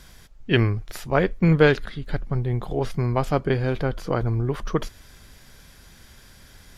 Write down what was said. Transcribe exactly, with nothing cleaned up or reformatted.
Im Zweiten Weltkrieg hat man den großen Wasserbehälter zu einem Luftschutz